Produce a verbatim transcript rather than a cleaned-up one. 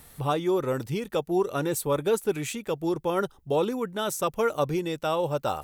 ભાઈઓ રણધીર કપૂર અને સ્વર્ગસ્થ રિષિ કપૂર પણ બોલિવૂડના સફળ અભિનેતાઓ હતા.